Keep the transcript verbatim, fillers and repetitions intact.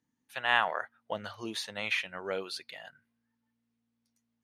an hour when the hallucination arose again.